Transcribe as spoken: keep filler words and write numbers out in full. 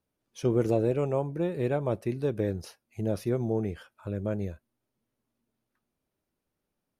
Su verdadero nombre era Mathilde Benz, y nació en Múnich, Alemania.